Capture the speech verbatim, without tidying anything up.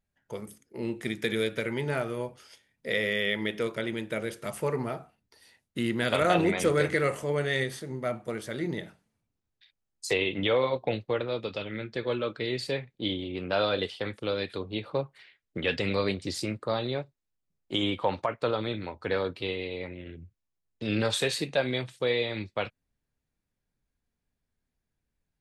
con un criterio determinado, eh, me tengo que alimentar de esta forma. Y me agrada mucho ver que Totalmente. los jóvenes van por esa línea. Sí, yo concuerdo totalmente con lo que dices y dado el ejemplo de tus hijos, yo tengo veinticinco años y comparto lo mismo. Creo que mm, no sé si también fue en parte